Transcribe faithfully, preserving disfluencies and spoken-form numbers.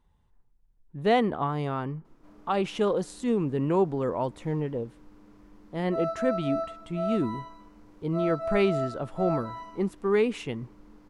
Then, Aion, I shall assume the nobler alternative, and attribute to you, in your praises of Homer, inspiration